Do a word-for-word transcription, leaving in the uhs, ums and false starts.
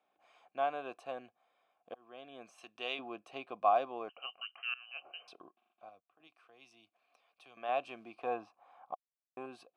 nine out of ten Iranians today would take a Bible or it's uh, pretty crazy to imagine, because on the news